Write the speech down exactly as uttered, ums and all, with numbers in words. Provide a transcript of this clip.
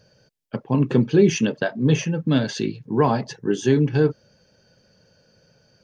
Upon completion of that mission of mercy, Wright resumed her